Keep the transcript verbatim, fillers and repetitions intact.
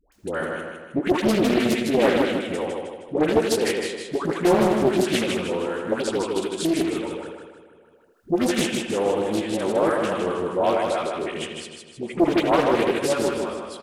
where which one is to our kill, what it takes, what control the position of the motor, and so forth the speed of the motor. Position control is used in a large number of robotics applications, which would be automated assembly lines.